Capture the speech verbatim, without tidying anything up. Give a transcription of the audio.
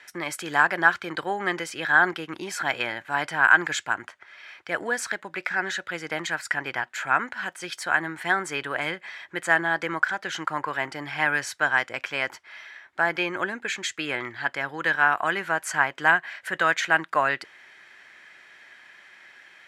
ist die Lage nach den Drohungen des Iran gegen Israel weiter angespannt. Der U S-republikanische Präsidentschaftskandidat Trump hat sich zu einem Fernsehduell mit seiner demokratischen Konkurrentin Harris bereit erklärt. Bei den Olympischen Spielen hat der Ruderer Oliver Zeitler für Deutschland Gold